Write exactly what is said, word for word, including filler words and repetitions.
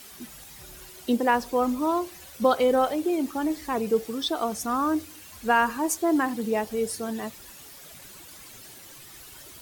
این پلتفرم‌ها با ارائه امکان خرید و فروش آسان و حذف محدودیت‌های سنتی